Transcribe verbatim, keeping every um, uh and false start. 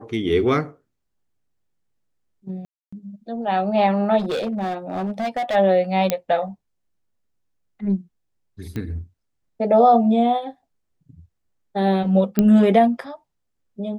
Kia dễ quá. Ừ. Lúc nào cũng nghe ông nói dễ mà ông thấy có trả lời ngay được đâu. Ừ. Cái đố ông nhé. À, một người đang khóc nhưng